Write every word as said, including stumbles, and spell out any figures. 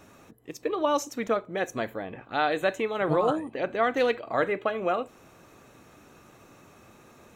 It's been a while since we talked Mets, my friend. Uh, is that team on a Why? roll? Aren't they like? Are they playing well?